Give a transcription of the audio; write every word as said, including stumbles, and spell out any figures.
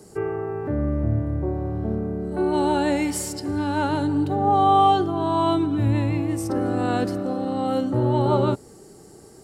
I stand all amazed at the love